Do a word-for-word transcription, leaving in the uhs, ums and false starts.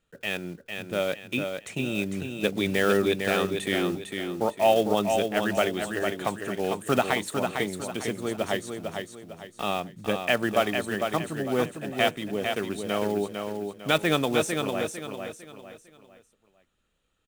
and and the eighteen that we narrowed it down to were all ones that everybody was very comfortable for the high school, specifically the high school, the high school, um, that everybody was very comfortable with and happy with. There was no nothing on the list on the list.